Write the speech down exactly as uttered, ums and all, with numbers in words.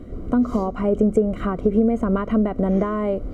ต้องขออภัยจริงๆค่ะที่พี่ไม่สามารถทำแบบนั้นได้